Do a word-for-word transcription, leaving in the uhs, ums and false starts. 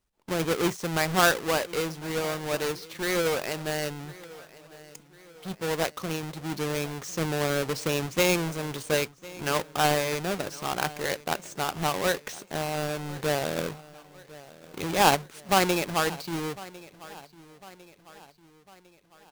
like, at least in my heart, what is real and what is true, and then people that claim to be doing similar, the same things, I'm just like, nope, I know that's not accurate, that's not how it works, and, uh, yeah, finding it hard to